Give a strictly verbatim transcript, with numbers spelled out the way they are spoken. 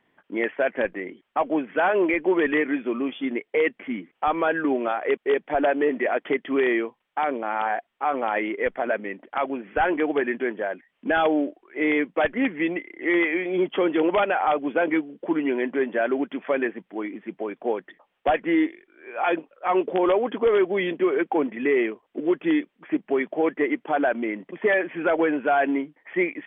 ngeSaturday. Akuzange kube le resolution ethi amalunga eParliament akhethiweyo anga angayi eParliament. Akuzange kube lento enjalo. Now eh but even ngitsho nje ngubana akuzange kukhulunywe ngento enjalo ukuthi kufanele siboycott. But angikholwa ukuthi kwebe kuyinto eqondileyo ukuthi siboycott iParliament. Siza kwenzani